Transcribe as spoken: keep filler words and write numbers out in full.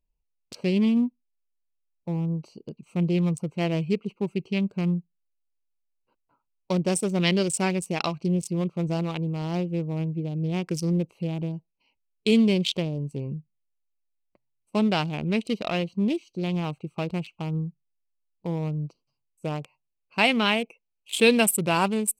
Training und von dem unsere Pferde erheblich profitieren können. Und das ist am Ende des Tages ja auch die Mission von Sano Animal. Wir wollen wieder mehr gesunde Pferde in den Ställen sehen. Von daher möchte ich euch nicht länger auf die Folter spannen und sage: Hi Mike, schön, dass du da bist.